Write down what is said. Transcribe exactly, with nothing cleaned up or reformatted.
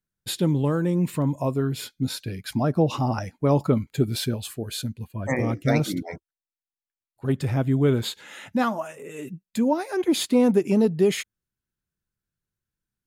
system learning from others' mistakes. Michael, hi. Welcome to the Salesforce Simplified hey, podcast. Thank you, Mike. Great to have you with us. Now, do I understand that in addition